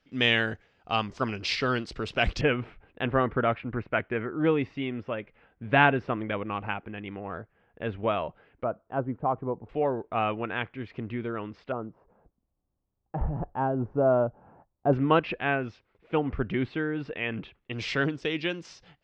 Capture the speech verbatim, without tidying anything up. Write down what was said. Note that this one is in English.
nightmare um, from an insurance perspective and from a production perspective. It really seems like that is something that would not happen anymore as well. But as we've talked about before, uh, when actors can do their own stunts, as uh, as much as film producers and insurance agents